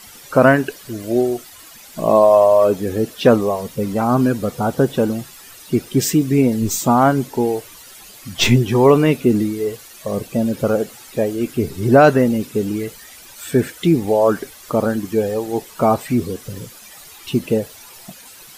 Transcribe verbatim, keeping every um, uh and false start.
Current वो आ, जो है चल रहा होता है। यहाँ मैं बताता चलूँ कि किसी भी इंसान को झंझोड़ने के लिए और कहने तरह चाहिए कि हिला देने के लिए पचास वोल्ट करंट जो है वो काफ़ी होता है, ठीक है।